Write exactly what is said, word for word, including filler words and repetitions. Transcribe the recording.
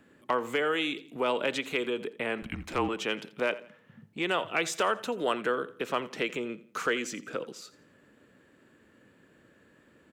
are very well educated and intelligent that, you know, I start to wonder if I'm taking crazy pills.